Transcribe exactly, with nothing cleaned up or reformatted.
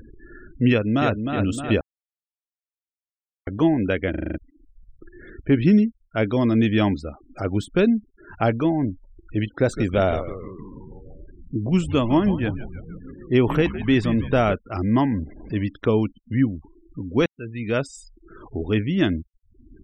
Myanmar Yanuspia. Agon Dagan. Pebhini, Agon Aneviamza. Aguspen, Agon, evit Klaskivar. Gouzdarang, et au red bezantat a mam, evit kaut viu. Gwet Azigas, au Revian.